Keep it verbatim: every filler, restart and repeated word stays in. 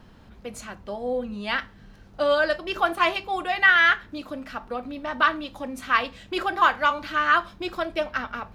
เป็นชาโต้อย่างเงี้ยเออแล้วก็มีคนใช้ให้กูด้วยนะมีคนขับรถมีแม่บ้านมีคนใช้มีคนถอดรองเท้ามีคนเตรียมอาบ